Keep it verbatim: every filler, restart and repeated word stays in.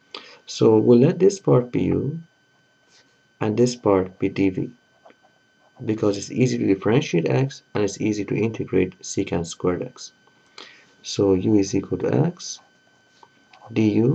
So we'll let this part be U and this part be dV, because it's easy to differentiate x and it's easy to integrate secant squared x. So u is equal to x du